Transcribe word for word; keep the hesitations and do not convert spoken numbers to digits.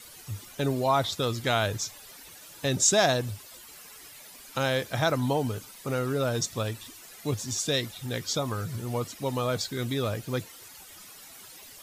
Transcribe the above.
and watched those guys and said, I, I had a moment when I realized, like, what's at stake next summer and what's what my life's going to be like. Like,